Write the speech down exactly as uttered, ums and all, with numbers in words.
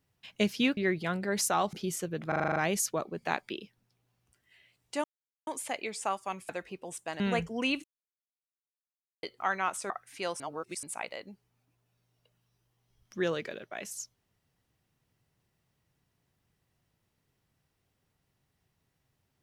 If you your younger self piece of advice, what would that be? Don't don't set yourself on other people's benefit. Mm. Like leave are not so feel no we're one-sided. Really good advice.